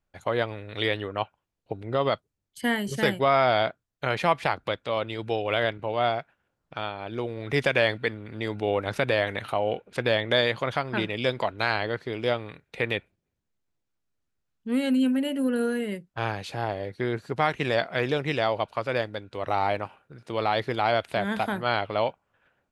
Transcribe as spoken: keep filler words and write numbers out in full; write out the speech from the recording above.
แต่เขายังเรียนอยู่เนาะผมก็แบบใช่ใช่รู้สึกว่าเออชอบฉากเปิดตัวนิวโบแล้วกันเพราะว่าอ่าลุงที่แสดงเป็นนิวโบนักแสดงเนี่ยเขาแสดงได้ค่อนข้างดีในค่ะเรื่องก่อนหน้าก็คือเรื่องเทเน็ต เฮ้ยอันนี้ยังไม่ได้ดูเลยอ่าใช่คือคือภาคที่แล้วไอ้เรื่องที่แล้วครับเขาแสดงเป็นตัวร้ายเนาะตัวร้ายคือร้ายแบบแสอ่าบสันค่ะมากแล้ว